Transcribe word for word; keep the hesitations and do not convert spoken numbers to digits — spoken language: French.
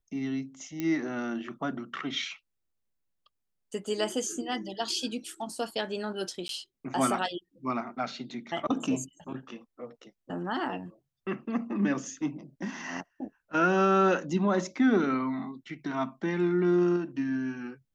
héritier, euh, je crois, d'Autriche. C'était l'assassinat de l'archiduc François-Ferdinand d'Autriche à Voilà, Sarajevo. voilà, l'archiduc. Ouais, Ok, c'est ça. ok, ok. Pas mal. Merci. Euh, dis-moi, est-ce que euh, tu te rappelles de